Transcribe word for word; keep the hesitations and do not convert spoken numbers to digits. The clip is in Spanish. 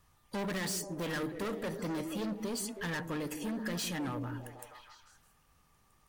Obras del autor pertenecientes a la colección Caixa Nova.